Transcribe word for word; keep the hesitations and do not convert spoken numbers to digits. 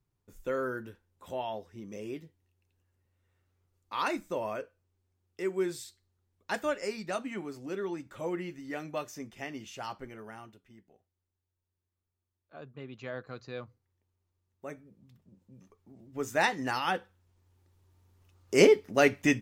the third call he made. I thought it was, I thought A E W was literally Cody, the Young Bucks, and Kenny shopping it around to people. Uh, maybe Jericho too. Like, was that not it? Like, did